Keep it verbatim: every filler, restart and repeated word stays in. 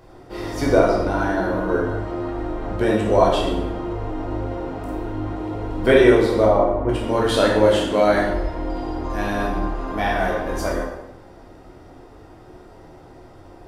two thousand nine, I remember binge watching videos about which motorcycle I should buy, and man, I, it's like a